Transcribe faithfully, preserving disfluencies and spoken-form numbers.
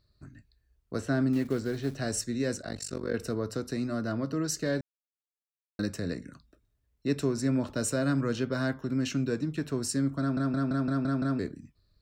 واسه همین یه گزارش تصویری از عکس‌ها و ارتباطات این آدما درست کردیم تلگرام. یه توضیح مختصر هم راجع به هر کدومشون دادیم که توصیه میکنم اونم اونم اونم اونم ببینید.